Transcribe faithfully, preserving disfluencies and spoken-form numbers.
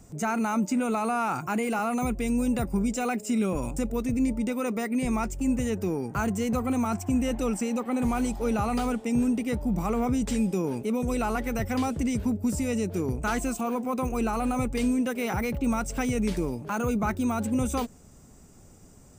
যার নাম ছিল লালা। আর এই লালা নামের পেঙ্গুইনটা খুবই চালাক ছিল। সে প্রতিদিনই পিঠে করে ব্যাগ নিয়ে মাছ কিনতে যেত। আর যেই দোকানে মাছ কিনতে যেত সেই দোকানের মালিক ওই লালা নামের পেঙ্গুইনটিকে খুব ভালোভাবেই চিনত এবং ওই লালাকে দেখার মাত্রই খুব খুশি হয়ে যেত। তাই সে সর্বপ্রথম ওই লালা নামের পেঙ্গুইনটাকে আগে একটি মাছ খাইয়ে দিত আর ওই বাকি মাছগুলো সব